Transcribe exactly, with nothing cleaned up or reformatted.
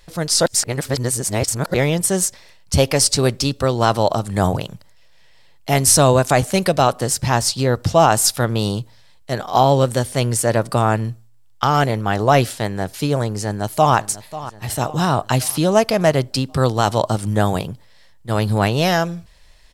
different sorts of businesses, nice experiences take us to a deeper level of knowing. And so if I think about this past year plus for me and all of the things that have gone on in my life and the feelings and the thoughts, and the thought, I thought, wow, I feel like I'm at a deeper level of knowing, knowing who I am,